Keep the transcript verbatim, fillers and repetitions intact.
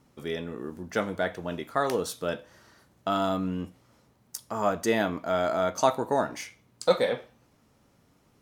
movie, and we're jumping back to Wendy Carlos, but, um, oh, damn, uh, uh, Clockwork Orange. Okay.